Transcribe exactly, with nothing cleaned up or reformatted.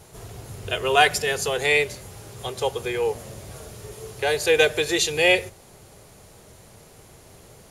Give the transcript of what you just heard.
that relaxed outside hand on top of the oar. Okay, see that position there?